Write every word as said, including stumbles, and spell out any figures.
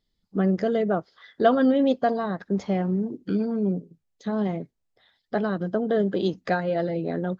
มันก็เลยแบบแล้วมันไม่มีตลาดคุณแชมป์อืมใช่ตลาดมันต้องเดินไปอีกไกลอะไรอย่างเงี้ยแล้ว